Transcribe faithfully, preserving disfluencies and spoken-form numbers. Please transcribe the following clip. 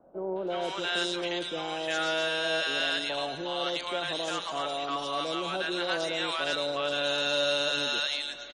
لا تحلوا شعائر الله ولا الشهر الحرام ولا الهدي ولا القلائد